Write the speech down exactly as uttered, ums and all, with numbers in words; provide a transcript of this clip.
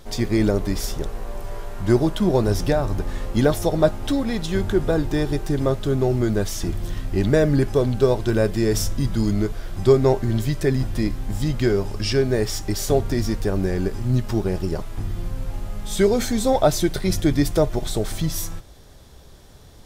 tirer l'un des siens. De retour en Asgard, il informa tous les dieux que Balder était maintenant menacé, et même les pommes d'or de la déesse Idun, donnant une vitalité, vigueur, jeunesse et santé éternelles, n'y pourraient rien. Se refusant à ce triste destin pour son fils,